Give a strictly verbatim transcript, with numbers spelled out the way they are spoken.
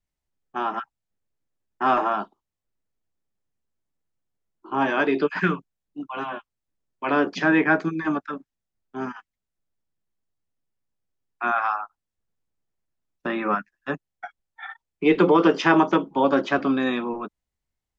हाँ हाँ हाँ हाँ हाँ यार, ये तो बड़ा बड़ा अच्छा देखा तुमने, मतलब। हाँ हाँ हाँ, सही बात है। ये तो बहुत अच्छा, मतलब बहुत अच्छा तुमने वो